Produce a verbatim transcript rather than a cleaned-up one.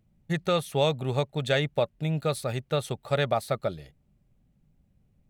ରୋହିତ ସ୍ୱଗୃହକୁ ଯାଇ ପତ୍ନୀଙ୍କ ସହିତ ସୁଖରେ ବାସ କଲେ ।